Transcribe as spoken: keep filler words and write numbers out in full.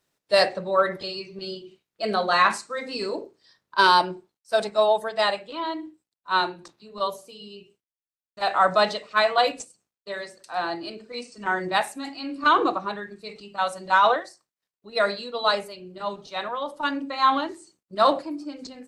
that the board gave me in the last review. Um, so to go over that again, um, you will see that our budget highlights, there's an increase in our investment income of one hundred fifty thousand dollars. We are utilizing no general fund balance, no contingency